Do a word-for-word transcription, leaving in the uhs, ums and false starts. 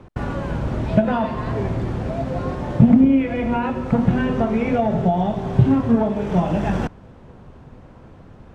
สำหรับพี่ๆเลยครับทุกท่านตอนนี้เราขอภาพรวมกันก่อนแล้วกัน